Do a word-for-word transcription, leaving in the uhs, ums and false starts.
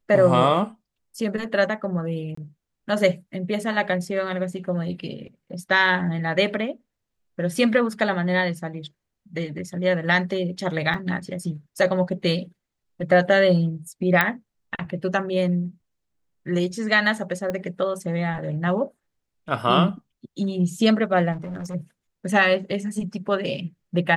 pero Ajá. siempre trata como de, no sé, empieza la canción algo así como de que está en la depre, pero siempre busca la manera de salir, de, de salir adelante, de echarle ganas y así. O sea, como que te, te trata de inspirar a que tú también le eches ganas a pesar de que todo se vea del nabo y, Ajá. y siempre para adelante, no sé. O sea, es, es así tipo de, de